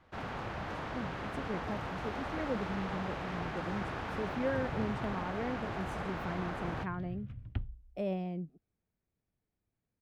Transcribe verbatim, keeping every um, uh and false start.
Hmm, that's a great question. So it just really depends on what you want to get into. So if you're an internal auditor that wants to do finance and accounting and